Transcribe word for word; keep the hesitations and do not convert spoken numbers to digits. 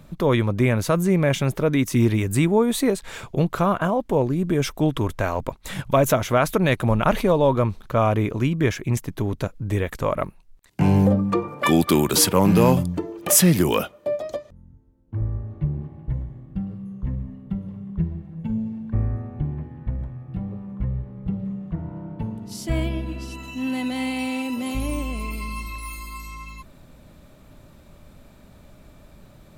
Mantojuma dienas atzīmēšanas tradīcija ir iedzīvojusies un kā elpo lībiešu kultūra telpa. Vaicāšu vēsturniekam un arheologam, kā arī Lībiešu institūta direktoram. Kultūras rondo ceļo.